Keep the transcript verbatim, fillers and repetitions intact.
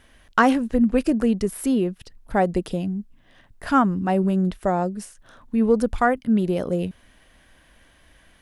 "I have been wickedly deceived," cried the king. "Come, my winged frogs, we will depart immediately."